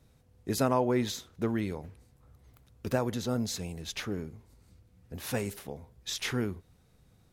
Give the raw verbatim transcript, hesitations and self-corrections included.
is not always the real, but that which is unseen is true, and faithful is true.